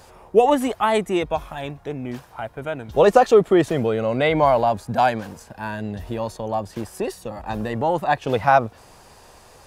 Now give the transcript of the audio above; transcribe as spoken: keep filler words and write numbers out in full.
What was the idea behind the new Hypervenom? Well, it's actually pretty simple, you know, Neymar loves diamonds and he also loves his sister, and they both actually have